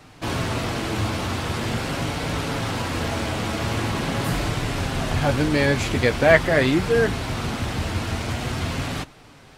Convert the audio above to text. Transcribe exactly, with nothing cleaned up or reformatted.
Haven't managed to get that guy either.